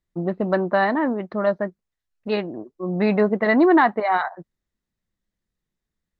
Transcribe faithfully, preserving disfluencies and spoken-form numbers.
जैसे बनता है ना थोड़ा सा, ये वीडियो की तरह नहीं बनाते?